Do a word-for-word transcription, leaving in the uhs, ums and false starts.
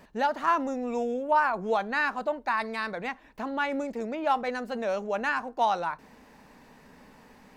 แล้วถ้ามึงรู้ว่าหัวหน้าเขาต้องการงานแบบนี้ทำไมมึงถึงไม่ยอมไปนำเสนอหัวหน้าเขาก่อนล่ะ